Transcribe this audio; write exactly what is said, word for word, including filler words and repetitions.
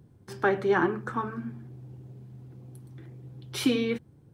bei dir ankommen, tief